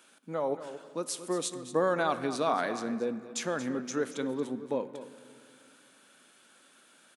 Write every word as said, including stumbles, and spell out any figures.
No, let's first burn out his eyes and then turn him adrift in a little boat.